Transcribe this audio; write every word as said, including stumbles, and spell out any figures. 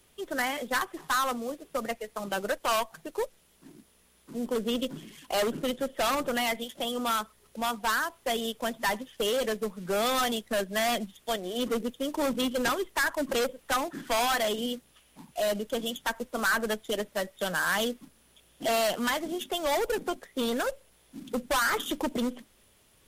né? Já se fala muito sobre a questão do agrotóxico, inclusive é, o Espírito Santo, né? A gente tem uma, uma vasta e quantidade de feiras orgânicas, né? Disponíveis, e que inclusive não está com preços tão fora aí, é, do que a gente está acostumado das feiras tradicionais. É, mas a gente tem outras toxinas, o plástico principalmente,